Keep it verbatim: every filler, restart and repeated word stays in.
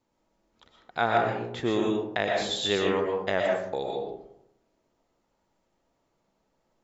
and two x zero f o.